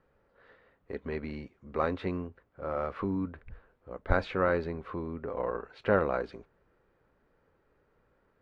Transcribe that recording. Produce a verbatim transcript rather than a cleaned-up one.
It may be blanching uh, food, or pasteurizing food, or sterilizing.